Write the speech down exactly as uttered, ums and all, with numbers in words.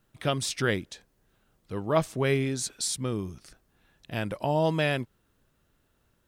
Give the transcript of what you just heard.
become straight, the rough ways smooth, and all man